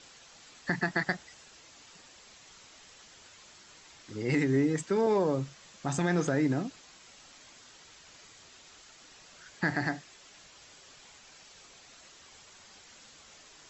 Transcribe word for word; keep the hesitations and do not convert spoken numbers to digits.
Eh, estuvo más o menos ahí, ¿no?